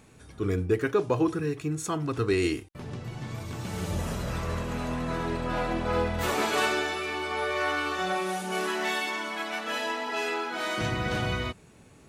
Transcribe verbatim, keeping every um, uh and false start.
තුනෙන් දෙකක බහුතරයකින් සම්මත වේ.